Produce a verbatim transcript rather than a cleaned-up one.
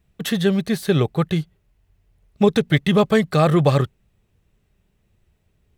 ଲାଗୁଛି ଯେମିତି ସେ ଲୋକଟି ମୋତେ ପିଟିବା ପାଇଁ କାର୍‌ରୁ ବାହାରୁ...